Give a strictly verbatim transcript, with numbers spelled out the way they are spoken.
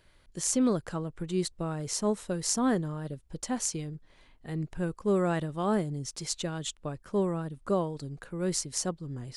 The similar color produced by sulfocyanide of potassium and perchloride of iron is discharged by chloride of gold and corrosive sublimate.